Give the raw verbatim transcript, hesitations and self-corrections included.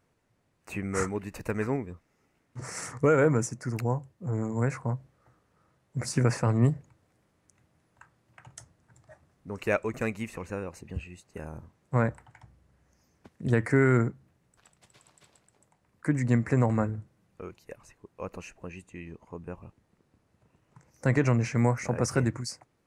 Tu me maudis ta maison ou bien? Ouais, ouais, bah c'est tout droit. Euh, ouais, je crois. En plus, il va se faire nuit. Donc il n'y a aucun gif sur le serveur, c'est bien juste. Y a... Ouais. Il n'y a que... que du gameplay normal. Ok, alors c'est cool. Oh, attends, je prends juste du rubber là. T'inquiète, j'en ai chez moi, je t'en ah, passerai okay. des pouces.